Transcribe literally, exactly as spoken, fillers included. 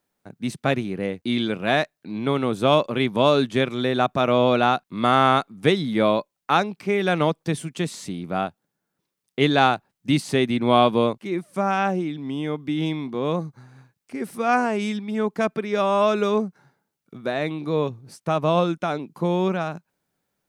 di sparire. Il re non osò rivolgerle la parola, ma vegliò anche la notte successiva. Ella disse di nuovo: «Che fai il mio bimbo? Che fai il mio capriolo? Vengo stavolta ancora».